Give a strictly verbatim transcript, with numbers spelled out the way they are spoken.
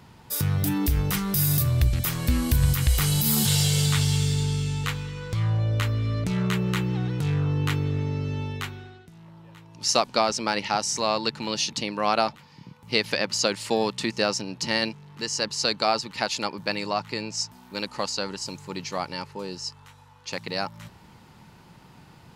What's up, guys? I'm Matty Hassler, Liquor Militia Team Rider, here for episode four, two thousand ten. This episode, guys, we're catching up with Benny Luckins. We're going to cross over to some footage right now for you. Check it out.